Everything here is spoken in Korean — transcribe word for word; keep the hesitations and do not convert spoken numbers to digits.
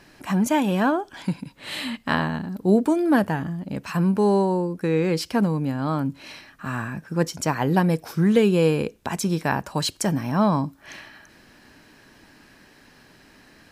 감사해요. 아, 오 분마다 반복을 시켜놓으면 아, 그거 진짜 알람의 굴레에 빠지기가 더 쉽잖아요.